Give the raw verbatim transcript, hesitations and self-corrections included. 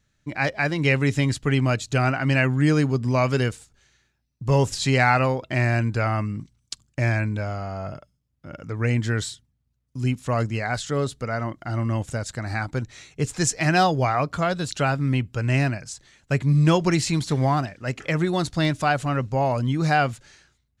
I, I think everything's pretty much done. I mean, I really would love it if both Seattle and um, and uh, uh, the Rangers leapfrog the Astros, but I don't I don't know if that's going to happen. It's this N L wild card that's driving me bananas. Like, nobody seems to want it. Like, everyone's playing five hundred ball, and you have